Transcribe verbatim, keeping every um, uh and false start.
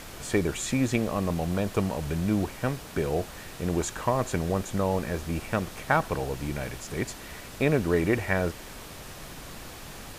say they're seizing on the momentum of the new hemp bill in Wisconsin, once known as the hemp capital of the United States. Integrated has